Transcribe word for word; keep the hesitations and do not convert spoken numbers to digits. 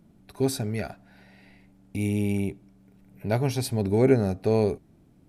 Tko sam ja? I nakon što sam odgovorio na to,